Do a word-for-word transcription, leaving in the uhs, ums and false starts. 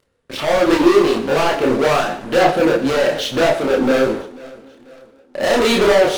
Hardly any black and white, definite yes, definite no. And even on